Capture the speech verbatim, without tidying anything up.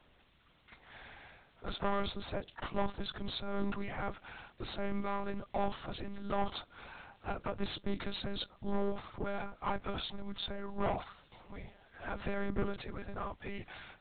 As far as the set cloth is concerned, we have the same vowel in off as in lot, uh, but this speaker says roth, where I personally would say roth. We have variability within R P,